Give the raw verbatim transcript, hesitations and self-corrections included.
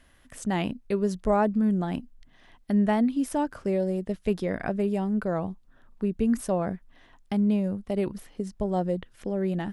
Next night it was broad moonlight, and then he saw clearly the figure of a young girl, weeping sore, and knew that it was his beloved Florina.